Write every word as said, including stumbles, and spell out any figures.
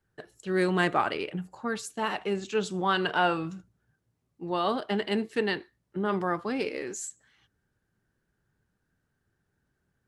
through my body. And of course, that is just one of, well, an infinite number of ways.